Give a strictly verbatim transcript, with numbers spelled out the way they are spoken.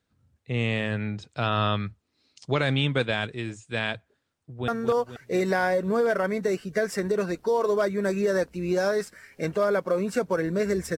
And um, what I mean by that is that when, when, when... Eh, la nueva herramienta digital Senderos de Córdoba y una guía de actividades en toda la provincia por el mes del